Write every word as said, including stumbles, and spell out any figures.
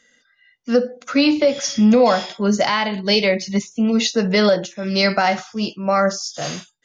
The prefix "North" was added later to distinguish the village from nearby Fleet Marston.